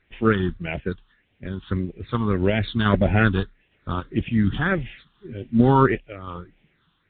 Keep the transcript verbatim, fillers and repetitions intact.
phrase method and some some of the rationale behind it. Uh, if you have more uh,